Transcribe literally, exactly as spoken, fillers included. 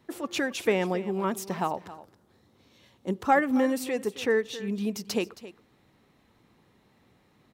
wonderful church family who wants to help. And part of ministry at the church, you need to take